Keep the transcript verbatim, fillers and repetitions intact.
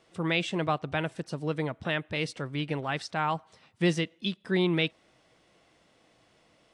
information about the benefits of living a plant-based or vegan lifestyle, visit Eat Green Make